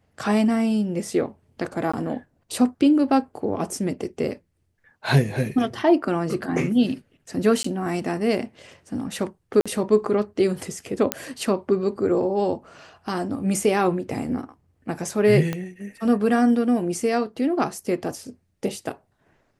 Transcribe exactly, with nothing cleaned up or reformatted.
買えないんですよ。だから、あの、ショッピングバッグを集めてて、はいはい。その体育の時間に、その女子の間で、そのショップ、ショ袋って言うんですけど、ショップ袋をあの見せ合うみたいな、なんかそれ、そええのブランドのを見せ合うっていうのがステータスでした。